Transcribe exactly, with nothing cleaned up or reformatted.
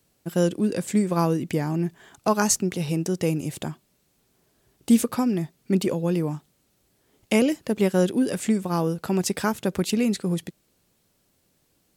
reddet ud af flyvraget i bjergene, og resten bliver hentet dagen efter. De er forkomne, men de overlever. Alle, der bliver reddet ud af flyvraget, kommer til kræfter på chilenske hospitaler.